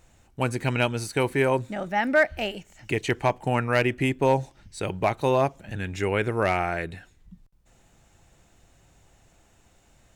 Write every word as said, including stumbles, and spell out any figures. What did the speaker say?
When's it coming out, Missus Schofield? November eighth. Get your popcorn ready, people. So buckle up and enjoy the ride.